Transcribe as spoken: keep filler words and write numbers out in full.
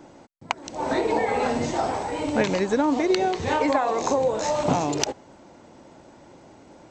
Wait a minute, is it on video? It's on record. Oh.